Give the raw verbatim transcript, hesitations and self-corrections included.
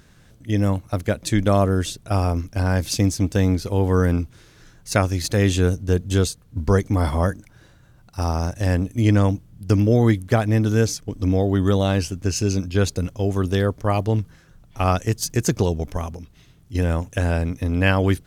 You know, I've got two daughters, um, and I've seen some things over in Southeast Asia that just break my heart. Uh, and, you know, the more we've gotten into this, the more we realize that this isn't just an over there problem. Uh, it's it's a global problem, you know, and, and now we've